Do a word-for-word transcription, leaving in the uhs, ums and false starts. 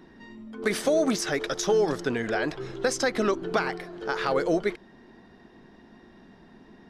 Before we take a tour of the new land, let's take a look back at how it all began.